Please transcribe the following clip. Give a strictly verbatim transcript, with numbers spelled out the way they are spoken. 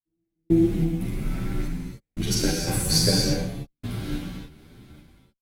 Just that step.